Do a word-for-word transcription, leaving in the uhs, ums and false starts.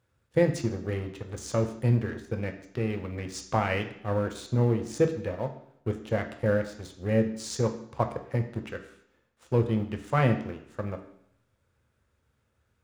Fancy the rage of the South Enders the next day when they spied our snowy citadel with Jack Harris's red silk pocket handkerchief floating defiantly from the